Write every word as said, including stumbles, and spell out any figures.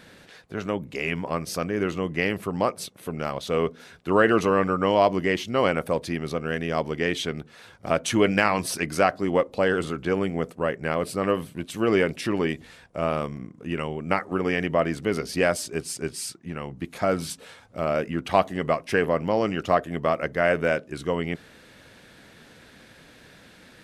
There's no game on Sunday. There's no game for months from now. So the Raiders are under no obligation. No N F L team is under any obligation uh, to announce exactly what players are dealing with right now. It's none of. It's really and truly, um, you know, not really anybody's business. Yes, it's it's you know because uh, you're talking about Trayvon Mullen. You're talking about a guy that is going in.